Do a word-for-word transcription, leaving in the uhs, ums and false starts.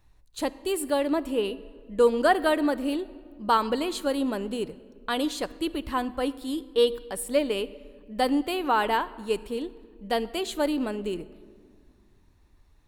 छत्तीसगडमध्ये डोंगरगडमधील बांबलेश्वरी मंदिर आणि शक्तिपीठांपैकी एक असलेले दंतेवाडा येथील दंतेश्वरी मंदिर